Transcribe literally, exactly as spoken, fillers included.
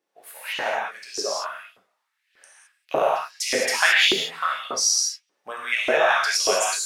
or foreshadow a desire. But temptation comes when we allow our desires